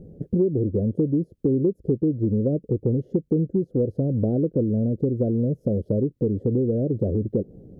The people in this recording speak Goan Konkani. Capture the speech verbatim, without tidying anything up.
हे भुरग्यांचो दीस पयलेच खेपे जिनिवात एकोणीसशे पंचवीस वर्सा बाल कल्याणाचेर जाल्ले संवसारीक परिशदे वेळार जाहीर केलो.